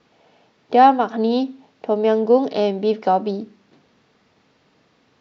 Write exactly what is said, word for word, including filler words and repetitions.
Dal Makhani Tom Yam Goong and Beef Galbi